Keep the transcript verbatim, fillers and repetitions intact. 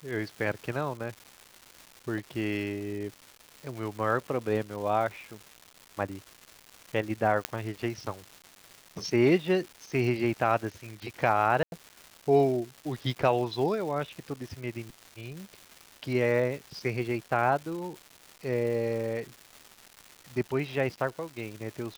Eu espero que não, né? Porque o meu maior problema, eu acho, Mari, é lidar com a rejeição. Seja ser rejeitada assim de cara, ou o que causou, eu acho que todo esse medo em mim, que é ser rejeitado é, depois de já estar com alguém, né? Ter os